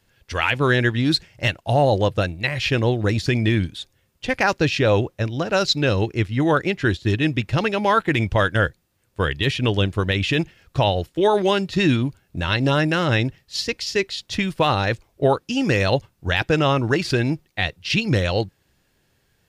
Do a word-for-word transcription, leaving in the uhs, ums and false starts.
driver interviews, and all of the national racing news. Check out the show and let us know if you are interested in becoming a marketing partner. For additional information, call four one two, nine nine nine, six six two five or email rappinonracin at gmail dot com.